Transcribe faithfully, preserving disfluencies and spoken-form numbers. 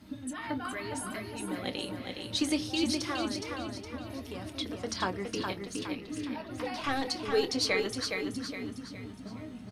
Her grace and humility. She's a huge talent and gift to the photography industry. I can't wait to share this, to share this, to share this, to share this.